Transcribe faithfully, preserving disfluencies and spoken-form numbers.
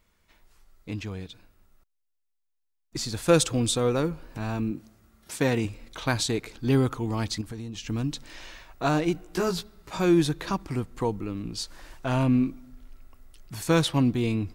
Enjoy it. This is a first horn solo, um, fairly classic lyrical writing for the instrument. Uh, it does pose a couple of problems. Um, the first one being